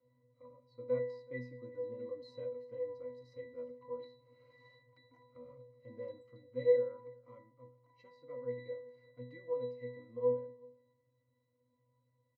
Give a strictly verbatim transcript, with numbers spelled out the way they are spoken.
Uh, so that's basically the minimum set of things. I have to save that, of course. Uh, and then from there, I'm, I'm just about ready to go. I do want to take a moment